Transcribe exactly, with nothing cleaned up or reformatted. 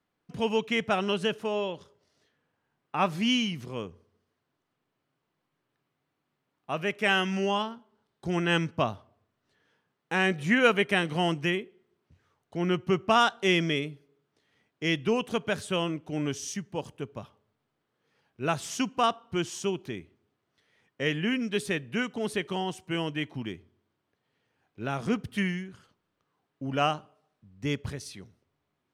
provoqués par nos efforts à vivre avec un moi qu'on n'aime pas. Un Dieu avec un grand D qu'on ne peut pas aimer et d'autres personnes qu'on ne supporte pas. La soupape peut sauter et l'une de ces deux conséquences peut en découler. La rupture ou la dépression.